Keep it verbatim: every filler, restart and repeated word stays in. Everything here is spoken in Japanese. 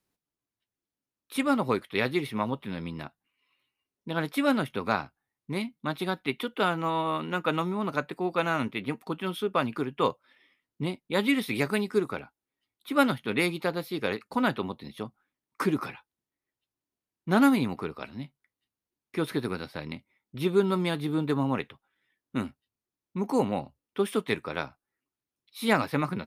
千葉の方行くと矢印守ってるのよ、みんな。だから千葉の人が、ね、間違って、ちょっとあの、なんか飲み物買ってこうかななんて、じこっちのスーパーに来ると、ね、矢印逆に来るから。千葉の人礼儀正しいから来ないと思ってるんでしょ？来るから。斜めにも来るからね。気をつけてくださいね。自分の身は自分で守れと。うん。向こうも年取ってるから、視野が狭くなって